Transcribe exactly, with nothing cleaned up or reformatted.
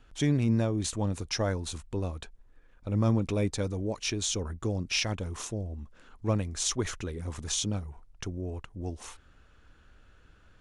Soon he nosed one of the trails of blood, and a moment later the watchers saw a gaunt shadow form running swiftly over the snow toward Wolf.